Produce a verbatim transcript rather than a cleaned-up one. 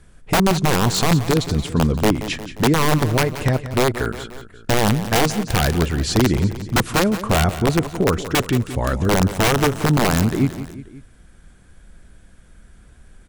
He was now some distance from the beach, beyond the white-capped breakers, and, as the tide was receding, the frail craft was of course drifting farther and farther from land each